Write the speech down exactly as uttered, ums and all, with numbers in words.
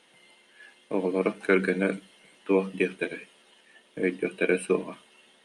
Оҕолоро кэргэнэ туох диэхтэрэ, өйдүөхтэрэ суоҕа